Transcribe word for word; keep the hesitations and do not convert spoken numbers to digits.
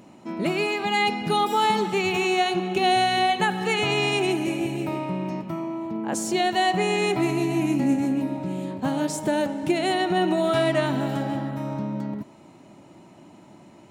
Libre como el día en que nací, así he de vivir hasta que me muera.